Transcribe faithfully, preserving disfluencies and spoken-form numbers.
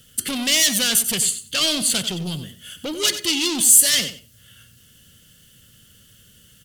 commands us to stone such a woman. But what do you say?